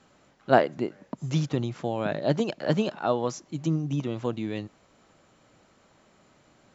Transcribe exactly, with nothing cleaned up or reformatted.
like the D twenty four right I think I think I was eating D twenty four durian